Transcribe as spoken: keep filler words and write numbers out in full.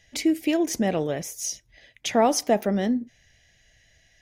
Two Fields Medalists, Charles Fefferman